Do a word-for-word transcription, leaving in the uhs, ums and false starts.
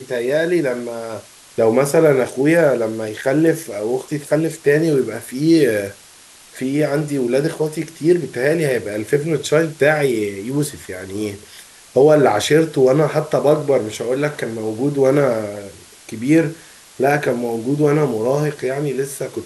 بيتهيألي لما لو مثلا اخويا لما يخلف او اختي تخلف تاني ويبقى في في عندي ولاد اخواتي كتير، بيتهيألي هيبقى الفيفوريت تشايلد بتاعي يوسف. يعني ايه؟ هو اللي عاشرته وانا حتى بكبر، مش هقول لك كان موجود وانا كبير، لا كان موجود وانا مراهق، يعني لسه كنت